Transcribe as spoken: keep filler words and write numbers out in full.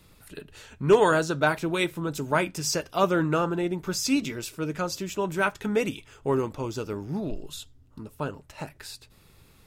Nor has it backed away from its right to set other nominating procedures for the Constitutional Draft Committee or to impose other rules on the final text.